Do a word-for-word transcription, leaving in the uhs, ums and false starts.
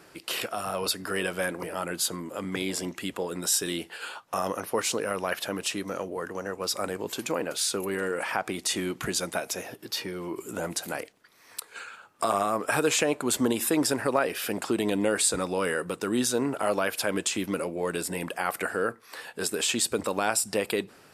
Uh, it was a great event. We honored some amazing people in the city. Um, unfortunately, our Lifetime Achievement Award winner was unable to join us, so we are happy to present that to, to them tonight. Um, Heather Shank was many things in her life, including a nurse and a lawyer, but the reason our Lifetime Achievement Award is named after her is that she spent the last decade